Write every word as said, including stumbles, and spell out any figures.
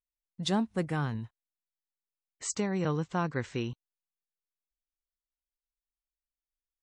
Jump the gun. Stereolithography.